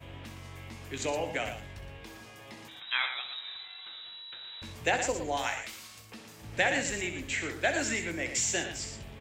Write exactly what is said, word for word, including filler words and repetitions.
is all God. That's a lie. That isn't even true. That doesn't even make sense.